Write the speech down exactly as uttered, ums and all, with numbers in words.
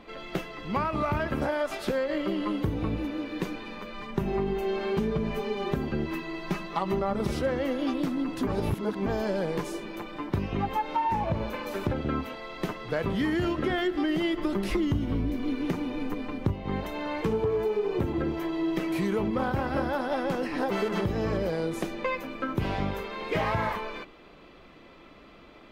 My life has changed. I'm not ashamed to confess that you gave me the key, key to my happiness.